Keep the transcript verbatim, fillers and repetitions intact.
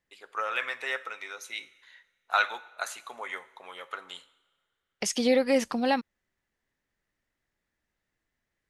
Dije, probablemente haya aprendido así, algo así como yo, como yo aprendí. Es que yo creo que es como la